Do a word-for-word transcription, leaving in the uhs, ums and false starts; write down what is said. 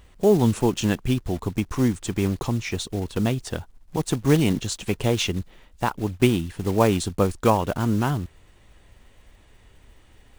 All unfortunate people could be proved to be unconscious automata. What a brilliant justification that would be for the ways of both God and man.